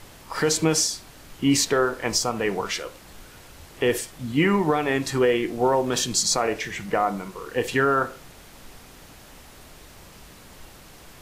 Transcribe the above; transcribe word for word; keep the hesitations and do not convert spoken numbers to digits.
Christmas, Easter, and Sunday worship. If you run into a World Mission Society Church of God member, if you're